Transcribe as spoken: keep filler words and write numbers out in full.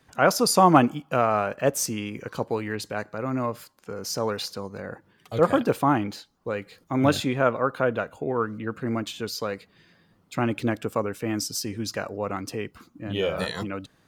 I also saw them on uh, Etsy a couple of years back, but I don't know if the seller's still there. Okay. They're hard to find. Like, unless yeah. you have archive dot org, you're pretty much just like trying to connect with other fans to see who's got what on tape. And, yeah. uh, you know,